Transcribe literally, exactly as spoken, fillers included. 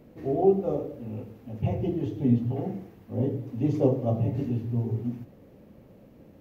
all the uh, packages to install, right? These are uh, packages to